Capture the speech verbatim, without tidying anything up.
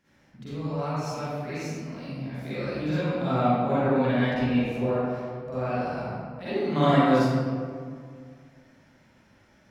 do a lot of stuff recently. I feel like even uh, Wonder Woman in nineteen eighty-four, but uh, I didn't mind those